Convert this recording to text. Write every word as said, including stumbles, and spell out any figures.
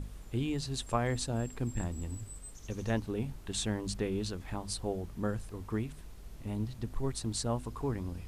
He is his fireside companion, evidently discerns days of household mirth or grief, and deports himself accordingly.